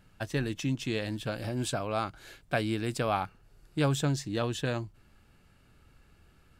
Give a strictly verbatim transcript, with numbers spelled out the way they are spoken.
或者你專注嘅享享受啦。第二你就話憂傷時憂傷，